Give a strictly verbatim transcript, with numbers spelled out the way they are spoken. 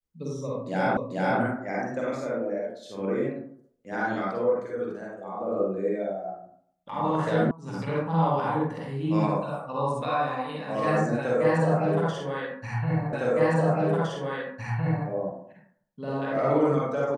بالضبط، يع بالضبط يعني فعلًا. يعني أنت مثلًا لو لعبت شهرين، يعني يعتبر كده بتهيأ العضلة اللي هي عضلة خدت خام ذاكرتها وإعادة تأهيل، أنت آه. خلاص بقى يعني إيه، أنا آه، إن جاهز أنت لو جاهز أتنفخ شوية، أنت لو جاهز أتنفخ شوية. آه، لا، لأ، أنت أول ما بتاخد